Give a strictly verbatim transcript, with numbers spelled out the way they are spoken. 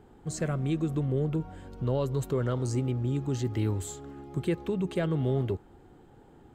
ser amigos do mundo, nós nos tornamos inimigos de Deus, porque tudo que há no mundo,